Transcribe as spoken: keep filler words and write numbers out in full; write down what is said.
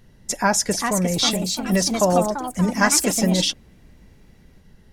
Ascus formation and is called an ascus initial.